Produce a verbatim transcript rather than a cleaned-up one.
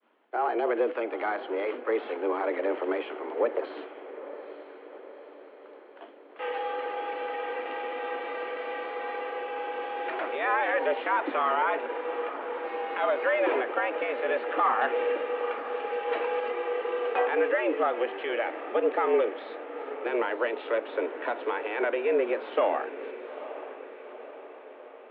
Well, I never did think the guys from the eighth Precinct knew how to get information from a witness. Yeah, I heard the shots all right. I was draining the crankcase of this car, and the drain plug was chewed up. Wouldn't come loose. Then my wrench slips and cuts my hand. I begin to get sore.